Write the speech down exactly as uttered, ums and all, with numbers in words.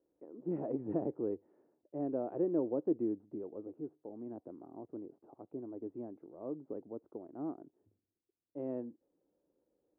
him. Yeah, exactly. And uh, I didn't know what the dude's deal was. Like, he was foaming at the mouth when he was talking. I'm like, is he on drugs? Like, what's going on? And